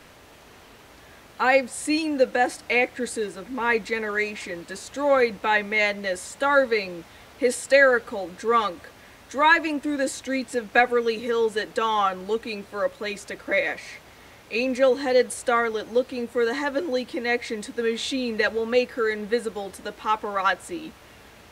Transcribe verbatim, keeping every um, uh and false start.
I've seen the best actresses of my generation destroyed by madness, starving, hysterical, drunk, driving through the streets of Beverly Hills at dawn looking for a place to crash. Angel-headed starlet looking for the heavenly connection to the machine that will make her invisible to the paparazzi.